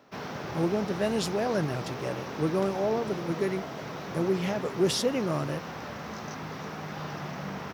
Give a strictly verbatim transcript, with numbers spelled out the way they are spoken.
And we're going to Venezuela now to get it. We're going all over. We're getting, and we have it. We're sitting on it.